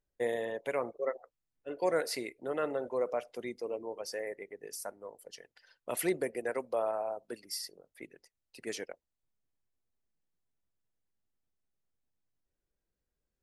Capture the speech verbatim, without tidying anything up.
Eh, però ancora, ancora sì, non hanno ancora partorito la nuova serie che de- stanno facendo. Ma Fleabag è una roba bellissima, fidati, ti piacerà.